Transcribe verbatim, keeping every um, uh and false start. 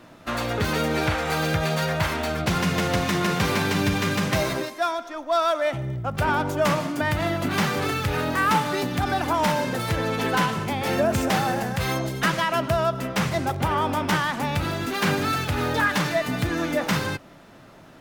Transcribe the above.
Baby, don't you worry about your man. I'll be coming home as soon as I can. Yes, sir. I got a love in the palm of my hand. Got to get to you